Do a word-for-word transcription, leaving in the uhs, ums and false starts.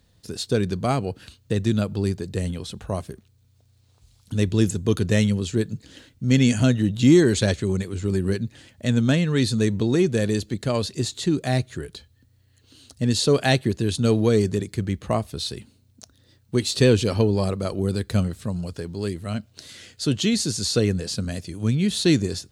that study the Bible, they do not believe that Daniel is a prophet. And they believe the book of Daniel was written many hundred years after when it was really written. And the main reason they believe that is because it's too accurate. And it's so accurate, there's no way that it could be prophecy, which tells you a whole lot about where they're coming from, what they believe, right? So Jesus is saying this in Matthew. When you see this,